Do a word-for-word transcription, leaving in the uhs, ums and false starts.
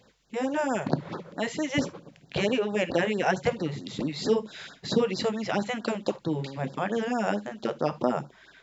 Yeah lah. I say just carry over and direct. Ask them to so so this one means ask them come talk to my father lah. Ask them talk to Appa.